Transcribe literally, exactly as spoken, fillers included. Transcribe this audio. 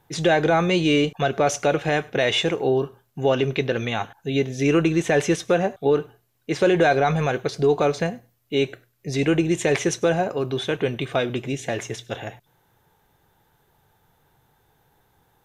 इस डायग्राम में ये हमारे पास कर्व है प्रेशर और वॉल्यूम के दरमियान, तो ये जीरो डिग्री सेल्सियस पर है और इस वाले डायग्राम में हमारे पास दो कर्व्स हैं, एक जीरो डिग्री सेल्सियस पर है और दूसरा पच्चीस डिग्री सेल्सियस पर है।